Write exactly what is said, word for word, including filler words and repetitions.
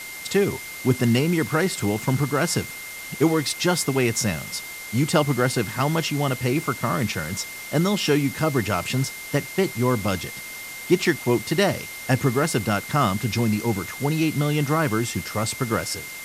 too, with the Name Your Price tool from Progressive. It works just the way it sounds. You tell Progressive how much you want to pay for car insurance, and they'll show you coverage options that fit your budget. Get your quote today at Progressive dot com to join the over twenty-eight million drivers who trust Progressive.